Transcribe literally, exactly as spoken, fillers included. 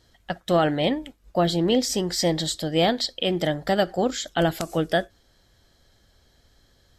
Actualment, quasi mil cinc-cents estudiants entren cada curs a la facultat.